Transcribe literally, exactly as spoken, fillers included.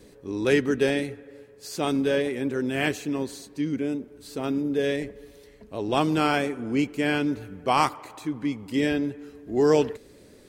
Labor Day, Sunday, International Student Sunday, Alumni Weekend, Bach to begin, World